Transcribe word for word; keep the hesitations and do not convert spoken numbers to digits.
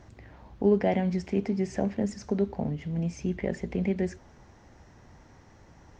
O lugar é um distrito de São Francisco do Conde, município a setenta e dois